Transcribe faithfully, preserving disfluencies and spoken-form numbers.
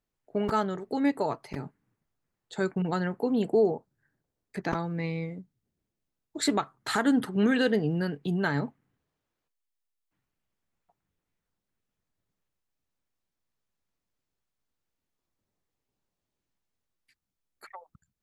공간으로 꾸밀 것 같아요. 저희 공간을 꾸미고, 그 다음에, 혹시 막 다른 동물들은 있는, 있나요?